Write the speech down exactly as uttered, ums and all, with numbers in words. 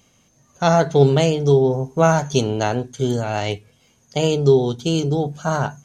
ถ้าคุณไม่รู้ว่าสิ่งนั้นคืออะไร ให้ดูที่รูปภาพ